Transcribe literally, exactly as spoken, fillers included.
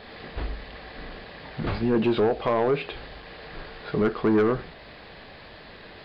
There's the edges all polished, so they're clear.